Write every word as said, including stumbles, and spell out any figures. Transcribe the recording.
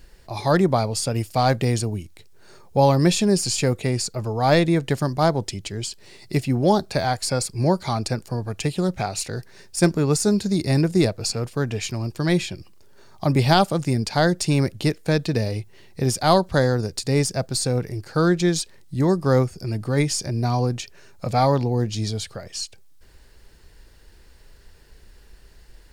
a Hardy Bible study five days a week. While our mission is to showcase a variety of different Bible teachers, if you want to access more content from a particular pastor, simply listen to the end of the episode for additional information. On behalf of the entire team at Get Fed Today, it is our prayer that today's episode encourages your growth in the grace and knowledge of our Lord Jesus Christ.